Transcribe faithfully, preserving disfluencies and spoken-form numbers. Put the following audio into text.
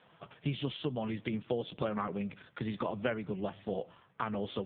He's just someone who's been forced to play on right wing because he's got a very good left foot and also